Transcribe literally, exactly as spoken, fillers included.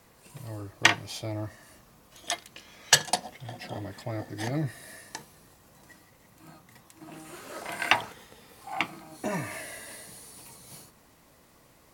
Now we're right in the center. Okay, try my clamp again.